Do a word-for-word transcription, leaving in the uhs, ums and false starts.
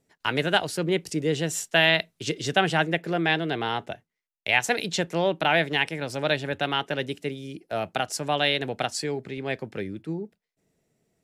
A mně teda osobně přijde, že jste, že, že tam žádný takové jméno nemáte. Já jsem i četl právě v nějakých rozhovorech, že vy tam máte lidi, kteří uh, pracovali nebo pracují přímo jako pro YouTube.